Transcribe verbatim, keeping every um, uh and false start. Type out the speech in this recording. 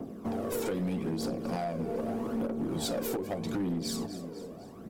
three metres, um, it was like forty-five degrees.